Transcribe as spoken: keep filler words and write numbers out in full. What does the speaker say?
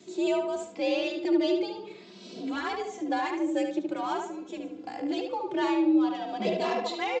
que eu gostei. Também tem várias cidades aqui próximas que vem comprar em Umuarama, né? Então,